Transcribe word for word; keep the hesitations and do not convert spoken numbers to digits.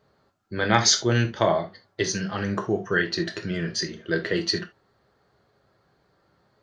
Manasquan Park is an unincorporated community located